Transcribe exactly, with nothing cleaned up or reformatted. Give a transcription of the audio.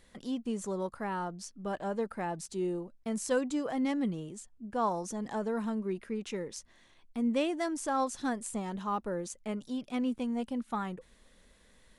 eat these little crabs, but other crabs do, and so do anemones, gulls, and other hungry creatures. And they themselves hunt sandhoppers and eat anything they can find.